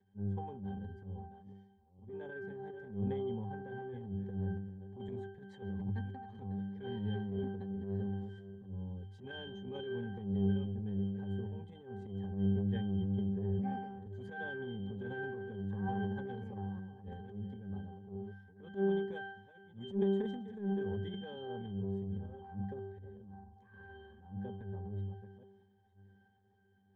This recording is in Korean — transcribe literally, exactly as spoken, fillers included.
소문나면서 우리나라에서는 하여튼 연예인이 뭐 한다 하면 일단은 보증수표처럼 그런 이야기가 있거든요. 그래서 어 지난 주말에 보니까 이제 여러분의 가수 홍진영 씨 자매가 굉장히 인기인데 두 사람이 도전하는 것까지 전달을 하면서 네, 또 인기가 많았고 그러다 보니까 요즘에 최신 트렌드 어디 가면 있습니다. 맘카페, 맘카페 가보고 싶어요.